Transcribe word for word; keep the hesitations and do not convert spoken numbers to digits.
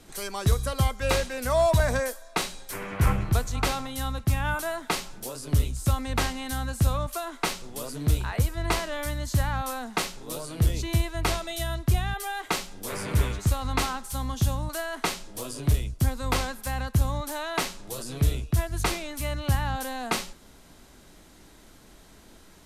Claim you tell her, baby, no way. But she caught me on the counter. It wasn't me. Saw me banging on the sofa. It wasn't me. I even had her in the shower. It wasn't me. She even caught me on camera. It wasn't me. She saw the marks on my shoulder. It wasn't me. Heard the words that I told her. It wasn't me. Heard the screams getting louder.